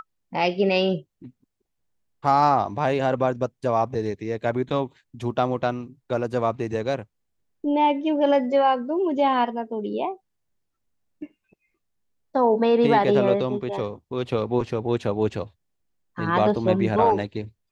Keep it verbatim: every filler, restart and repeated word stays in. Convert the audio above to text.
है कि नहीं? हाँ भाई, हर बार बत जवाब दे देती है, कभी तो झूठा मूठा गलत जवाब दे दिया कर। मैं क्यों गलत जवाब दूं? मुझे हारना थोड़ी है। तो मेरी ठीक है बारी है चलो, तुम जैसे कि। पूछो पूछो पूछो पूछो पूछो। इस हाँ बार तो तुम्हें भी सुन लो। हराने की।